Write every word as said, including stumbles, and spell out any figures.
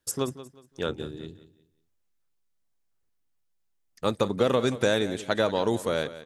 اصلا يعني. انت بتجرب انت يعني، مش حاجه معروفه يعني.